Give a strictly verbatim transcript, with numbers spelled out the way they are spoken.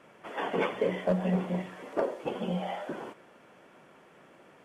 Tristeza, princesa.